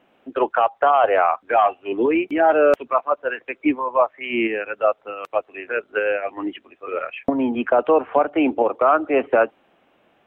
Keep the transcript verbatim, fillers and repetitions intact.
într-o captare a gazului, iar suprafața respectivă va fi redată spațiului verde al municipiului Făgăraș. Un indicator foarte important este